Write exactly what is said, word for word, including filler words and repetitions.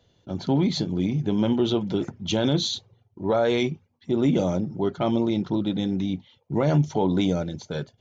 Until recently, the members of the genus Rhyperion were commonly included in the Rhampholion instead.